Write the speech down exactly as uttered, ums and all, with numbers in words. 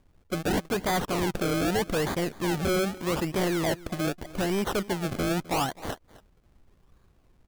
The beast was now summoned to another person, and Hood was again left to the companionship of his own thoughts.